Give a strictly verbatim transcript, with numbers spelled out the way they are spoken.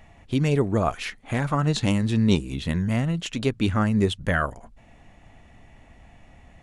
He made a rush, half on his hands and knees, and managed to get behind this barrel.